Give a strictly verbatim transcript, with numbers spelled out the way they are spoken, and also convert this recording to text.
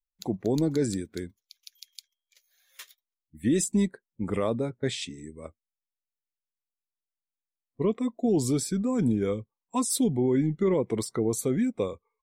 купона газеты. Вестник Града Кощеева. Протокол заседания Особого императорского совета